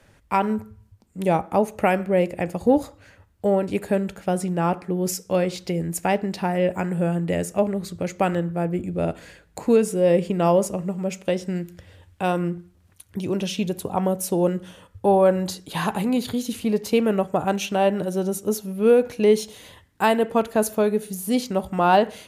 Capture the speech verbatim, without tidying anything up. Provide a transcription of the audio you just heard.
an, ja, auf Prime Break einfach hoch und ihr könnt quasi nahtlos euch den zweiten Teil anhören. Der ist auch noch super spannend, weil wir über Kurse hinaus auch nochmal sprechen, ähm, die Unterschiede zu Amazon und ja, eigentlich richtig viele Themen nochmal anschneiden. Also das ist wirklich eine Podcast-Folge für sich nochmal.